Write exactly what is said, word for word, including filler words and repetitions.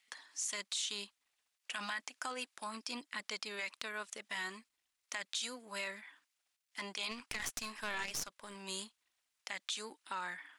said she, dramatically pointing at the director of the band, "that you were," and then casting her eyes upon me, "that you are."